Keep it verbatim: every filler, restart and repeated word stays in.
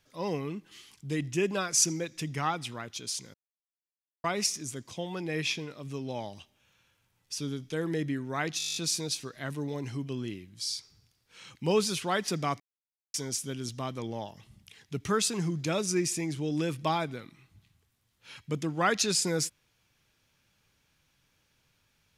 own, they did not submit to God's righteousness. Christ is the culmination of the law, so that there may be righteousness for everyone who believes. Moses writes about the righteousness that is by the law. The person who does these things will live by them. But the righteousness